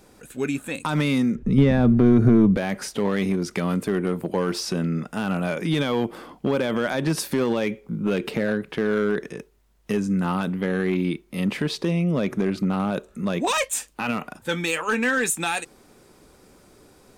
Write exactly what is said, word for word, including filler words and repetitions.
What do you think? I mean, yeah, boo-hoo backstory. He was going through a divorce and I don't know, you know, whatever. I just feel like the character is not very interesting. Like there's not like... What? I don't know. The Mariner is not...